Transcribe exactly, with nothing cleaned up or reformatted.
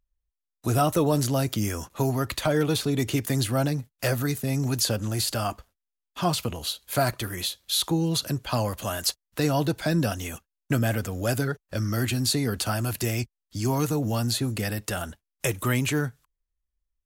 Without the ones like you, who work tirelessly to keep things running, everything would suddenly stop. Hospitals, factories, schools, and power plants, they all depend on you. No matter the weather, emergency, or time of day, you're the ones who get it done. At Grainger,